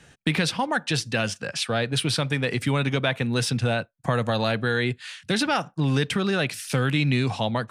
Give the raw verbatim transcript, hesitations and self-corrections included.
because Hallmark just does this, right? This was something that if you wanted to go back and listen to that part of our library, there's about literally like thirty new Hallmark